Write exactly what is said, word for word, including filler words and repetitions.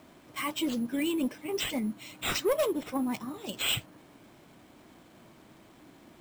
patches of green and crimson swimming before my eyes.